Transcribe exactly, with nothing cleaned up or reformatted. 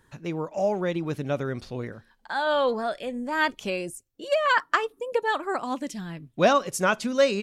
They were already with another employer. Oh, well, in that case, yeah, I think about her all the time. Well, it's not too late.